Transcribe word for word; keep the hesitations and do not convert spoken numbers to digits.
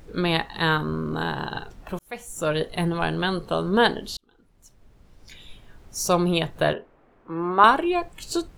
med en professor i environmental management som heter Marja